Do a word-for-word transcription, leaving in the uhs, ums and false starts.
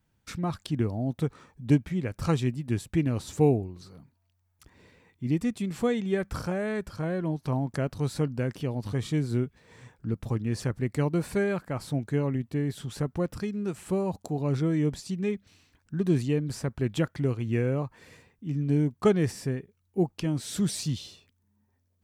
cauchemar qui le hante depuis la tragédie de Spinners Falls. Il était une fois il y a très très longtemps quatre soldats qui rentraient chez eux. Le premier s'appelait Cœur de Fer, car son cœur luttait sous sa poitrine, fort, courageux et obstiné. Le deuxième s'appelait Jack le Rieur. Il ne connaissait aucun souci.